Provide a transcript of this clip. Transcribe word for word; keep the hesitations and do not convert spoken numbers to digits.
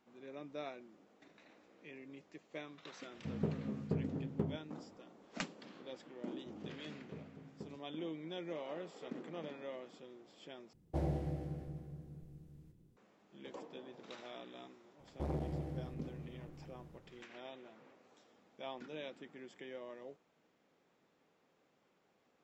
Redan där är det nittiofem procent av trycket på vänster. Och där skulle det vara lite mindre. Så de här lugna rörelsen, då kan ha den rörelsen känns. Lyfter lite på hälen och sen liksom vänder ner och trampar till hälen. Det andra jag tycker du ska göra